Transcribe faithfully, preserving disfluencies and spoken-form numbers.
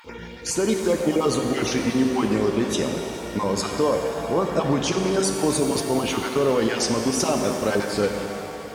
Старик так ни разу больше и не поднял этой темы. Но зато он обучил меня способу, с помощью которого я смогу сам отправиться